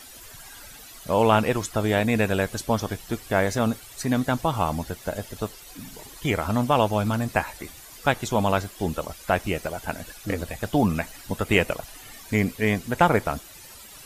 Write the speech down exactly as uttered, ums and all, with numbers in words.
ollaan edustavia ja niin edelleen, että sponsorit tykkää, ja se on siinä mitään pahaa, mutta että, että tot, Kiirahan on valovoimainen tähti. Kaikki suomalaiset tuntevat tai tietävät hänet. Mm. Eivät ehkä tunne, mutta tietävät. Niin, niin me tarvitaan